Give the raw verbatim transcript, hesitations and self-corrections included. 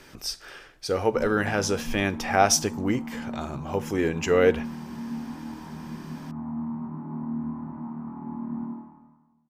So I hope everyone has a fantastic week. Um, hopefully you enjoyed.